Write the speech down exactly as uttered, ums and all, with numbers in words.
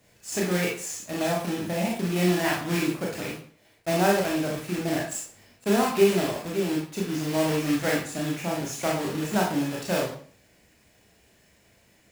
cigarettes, and they often they have to be in and out really quickly. They know they've only got a few minutes. So they're not getting a lot. They're getting chippies and lollies and drinks and trying to struggle. There's nothing in the till.